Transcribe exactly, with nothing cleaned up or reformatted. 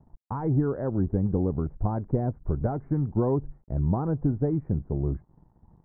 I Hear Everything delivers podcast production, growth, and monetization solutions.